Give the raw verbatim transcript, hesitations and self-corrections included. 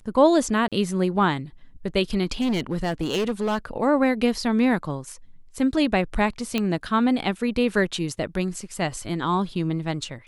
The goal is not easily won, but they can attain it without the aid of luck or rare gifts or miracles, simply by practicing the common everyday virtues that bring success in all human ventures.